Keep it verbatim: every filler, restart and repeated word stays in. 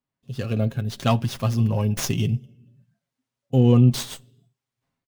mich erinnern kann. Ich glaube, ich war so neun, zehn. Und